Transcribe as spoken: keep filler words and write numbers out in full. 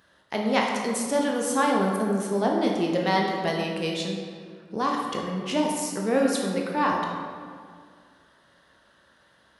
And yet, instead of the silence and the solemnity demanded by the occasion, laughter and jests arose from the crowd.